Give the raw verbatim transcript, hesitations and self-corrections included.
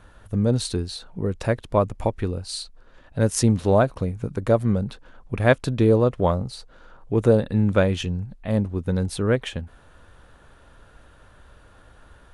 The ministers were attacked by the populace, and it seemed likely that the government would have to deal at once with an invasion and with an insurrection.